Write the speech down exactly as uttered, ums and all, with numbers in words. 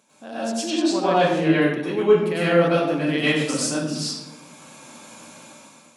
That's just what I feared, that you wouldn't care about the mitigation of sentence.